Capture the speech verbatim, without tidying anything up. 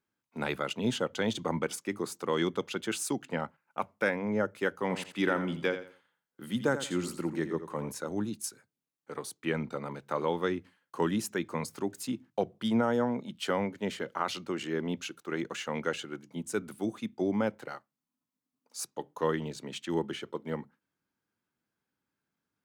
Najważniejsza część bamberskiego stroju to przecież suknia, a tę, jak jakąś piramidę, widać już z drugiego końca ulicy. Rozpięta na metalowej, kolistej konstrukcji, opina ją i ciągnie się aż do ziemi, przy której osiąga średnicę dwóch i pół metra. Spokojnie zmieściłoby się pod nią